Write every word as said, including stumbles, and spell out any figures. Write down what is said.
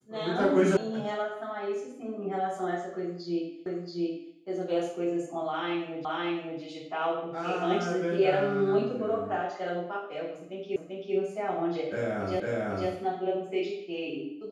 Muita Não, coisa em relação a isso sim, em relação a essa coisa de coisa de resolver as coisas online, no online, no digital, porque antes Ah, é aqui era muito verdade. burocrático, era no papel, você tem que você tem que ir não sei aonde, é pedir É, é. pedir assinatura não sei de quê, e tudo